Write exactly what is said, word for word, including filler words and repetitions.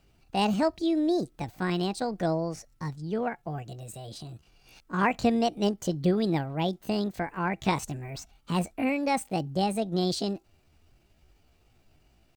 that help you meet the financial goals of your organization. Our commitment to doing the right thing for our customers has earned us the designation